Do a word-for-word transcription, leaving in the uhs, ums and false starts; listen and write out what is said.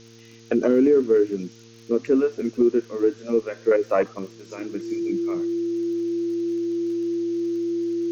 In earlier versions, Nautilus included original vectorized icons designed by Susan Kare.